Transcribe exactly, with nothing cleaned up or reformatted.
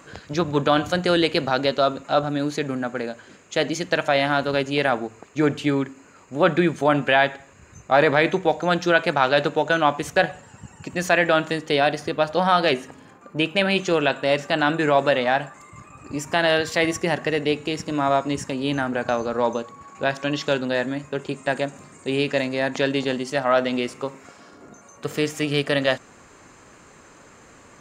जो डॉल्फिन थे वो लेके भाग गया, तो अब अब हमें उसे ढूंढना पड़ेगा। शायद इसी तरफ आया। हाँ तो गाइस ये रहा वो। यो dude what do you want brat. अरे भाई तू पोकेमॉन चुरा के भागा है तो पोकेमॉन वापस कर। कितने सारे डॉल्फिन थे यार इसके पास तो। हाँ गाइस देखने में ही चोर लगता है यार, इसका नाम भी रॉबर है यार। इसका शायद इसकी हरकतें देख के इसके माँ बाप ने इसका ये नाम रखा होगा रॉबर। तो एस्टोनिश कर दूंगा यार मैं, तो ठीक ठाक है। तो यही करेंगे यार, जल्दी जल्दी से हरा देंगे इसको। तो फिर से यही करेंगे।